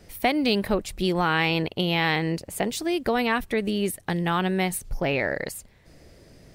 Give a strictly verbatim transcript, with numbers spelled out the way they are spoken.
fending Coach Beilein and essentially going after these anonymous players.